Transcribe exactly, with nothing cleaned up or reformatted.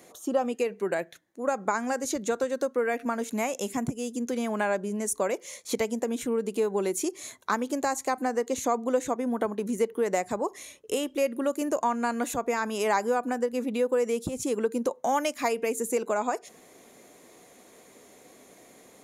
সিরামিকের product পুরো বাংলাদেশের যত যত প্রোডাক্ট মানুষ নেয় এখান থেকেই কিন্তু নিয়ে ওনারা বিজনেস করে, সেটা কিন্তু আমি শুরুর দিকেও বলেছি। আমি কিন্তু আজকে আপনাদেরকে সবগুলো শপই মোটামুটি ভিজিট করে দেখাবো। এই প্লেটগুলো কিন্তু অন্যান্য শপে আমি এর আগেও আপনাদেরকে ভিডিও করে দেখিয়েছি, এগুলো কিন্তু অনেক হাই প্রাইসে সেল করা হয়।